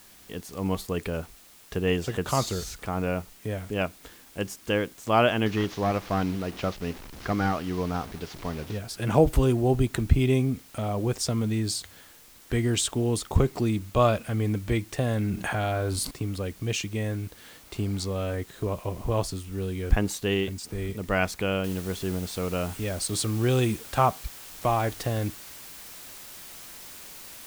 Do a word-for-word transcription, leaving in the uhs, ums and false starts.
it's almost like a today's like hits a concert kind of. Yeah, yeah. It's there. It's a lot of energy. It's a lot of fun. Like, trust me, come out, you will not be disappointed. Yes, and hopefully we'll be competing uh, with some of these bigger schools quickly. But I mean, the Big Ten has teams like Michigan, teams like who who else is really good? Penn State, Penn State, Nebraska, University of Minnesota. Yeah, so some really top five, ten